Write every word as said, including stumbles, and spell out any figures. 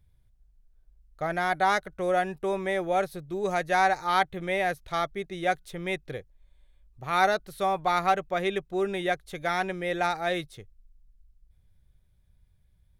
कनाडाक टोरंटोमे वर्ष दू हजार आठमे स्थापित यक्षमित्र, भारतसँ बाहर पहिल पूर्ण यक्षगान मेला अछि।